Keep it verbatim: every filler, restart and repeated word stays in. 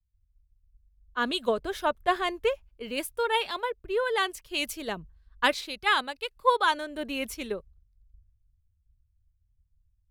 আমি গত সপ্তাহান্তে রেস্তোরাঁয় আমার প্রিয় লাঞ্চ খেয়েছিলাম আর সেটা আমাকে খুব আনন্দ দিয়েছিল।